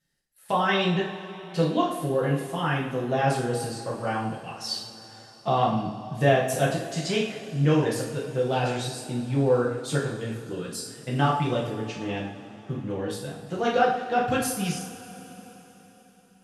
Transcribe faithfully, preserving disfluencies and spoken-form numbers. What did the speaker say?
find, to look for and find the Lazaruses around us. Um, that uh, to, to take notice of the, the Lazaruses in your circle of influence and not be like the rich man who ignores them. That like God, God puts these